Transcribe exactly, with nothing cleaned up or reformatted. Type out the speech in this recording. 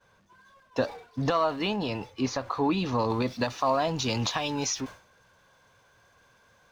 The Ladinian is a coeval with the Falangian Chinese.